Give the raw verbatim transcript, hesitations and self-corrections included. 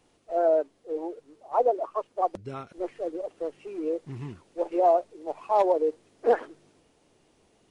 على الأخص بعد مسألة أساسية، وهي محاولة